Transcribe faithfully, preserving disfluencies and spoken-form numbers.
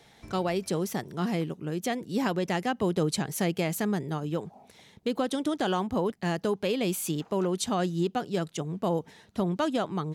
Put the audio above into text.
各位早晨，我係陸女珍，以下為大家報道詳細嘅新聞內容。美國總統特朗普誒到比利時布魯塞爾北約總部同北約盟